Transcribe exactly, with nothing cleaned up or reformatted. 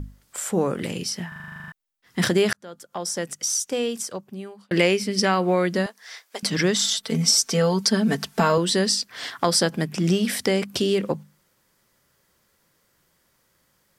voorlezen. Een gedicht dat als het steeds opnieuw gelezen zou worden, met rust in stilte, met pauzes, als het met liefde keer op